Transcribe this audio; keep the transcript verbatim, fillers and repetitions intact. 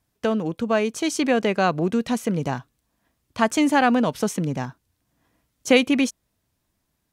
있던 오토바이 칠십여 대가 모두 탔습니다. 다친 사람은 없었습니다. 제이티비씨